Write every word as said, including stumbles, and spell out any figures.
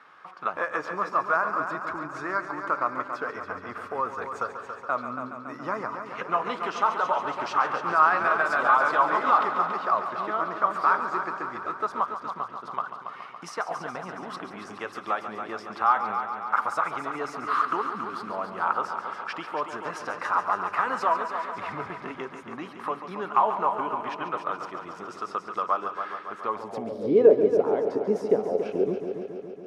Es muss noch werden und Sie tun sehr gut daran, mich zu erinnern, die Vorsätze. Ähm, ja, ja. Noch nicht geschafft, aber auch nicht gescheitert. Nein, nein, nein, nein, nein, ist ja auch nee, ich gebe noch nicht auf, ich gebe noch nicht auf. Fragen Sie bitte wieder. Das mache ich, das mache ich, das mache ich. Ist ja auch eine Menge los gewesen, jetzt so gleich in den ersten Tagen, ach, was sage ich, in den ersten Stunden des neuen Jahres. Stichwort Silvesterkrawalle. Keine Sorge, ich möchte jetzt nicht von Ihnen auch noch hören, wie schlimm das alles gewesen ist. Das hat mittlerweile, jetzt glaube ich, so ziemlich jeder gesagt. Ist ja auch schlimm.